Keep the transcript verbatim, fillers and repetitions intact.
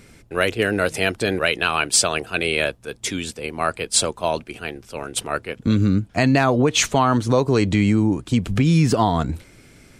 Right here in Northampton, right now I'm selling honey at the Tuesday market, so-called Behind Thorns Market. Mm-hmm. And now which farms locally do you keep bees on?